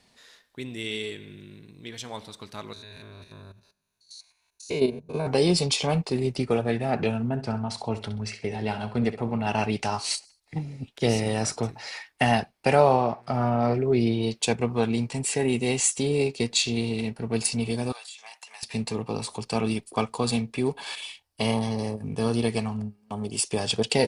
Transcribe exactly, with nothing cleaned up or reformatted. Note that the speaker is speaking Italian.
Quindi mm, mi piace molto ascoltarlo. E guarda, io sinceramente ti dico la verità, generalmente non ascolto musica italiana, quindi è proprio una rarità Eh sì, che ascolto. infatti. Però eh, lui, cioè proprio l'intensità dei testi, che ci, proprio il significato che ci mette, mi ha spinto proprio ad ascoltarlo di qualcosa in più e devo dire che non, non mi dispiace, perché